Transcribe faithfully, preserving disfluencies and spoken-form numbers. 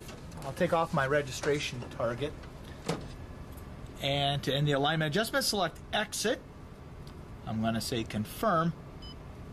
I'll take off my registration target. And to end the alignment adjustment, select Exit. I'm going to say Confirm.